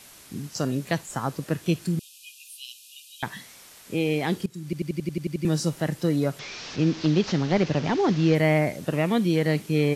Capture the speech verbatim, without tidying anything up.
sono incazzato perché tu e anche tu mi ho sofferto io. In, invece magari proviamo a dire proviamo a dire che